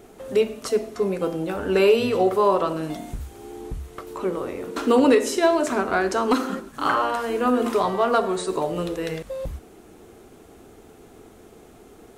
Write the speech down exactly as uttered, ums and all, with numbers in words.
립 제품이거든요. 레이오버라는 컬러예요. 너무 내 취향을 잘 알잖아. 아, 이러면 또 안 발라볼 수가 없는데.